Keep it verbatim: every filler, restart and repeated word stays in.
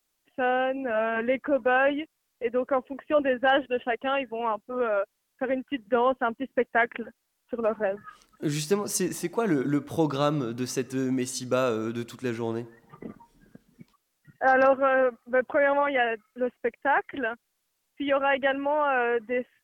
euh, les cow-boys. Et donc, en fonction des âges de chacun, ils vont un peu euh, faire une petite danse, un petit spectacle sur leur rêve. Justement, c'est, c'est quoi le, le programme de cette Messiba euh, de toute la journée ? Alors, euh, bah, premièrement, il y a le spectacle. Puis, il y aura également euh, des,